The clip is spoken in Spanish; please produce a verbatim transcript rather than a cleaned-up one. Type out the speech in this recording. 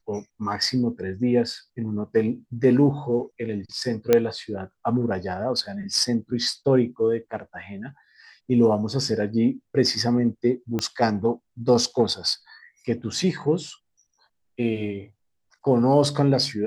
o máximo tres días en un hotel de lujo en el centro de la ciudad amurallada, o sea, en el centro histórico de Cartagena, y lo vamos a hacer allí precisamente buscando dos cosas: que tus hijos eh, conozcan la ciudad,